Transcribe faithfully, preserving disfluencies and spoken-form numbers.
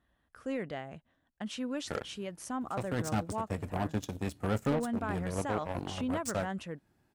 Clear day, and she wished that she had some other girl to walk with her. To win by herself, she never ventured